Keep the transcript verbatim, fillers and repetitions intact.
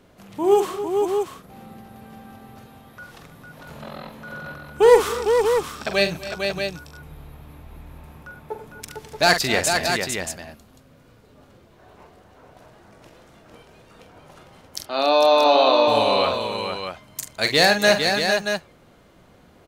Woo, woo. I win, I win, win. Back to yes, back, back to yes, yes man. Oh. oh. Again, again. again.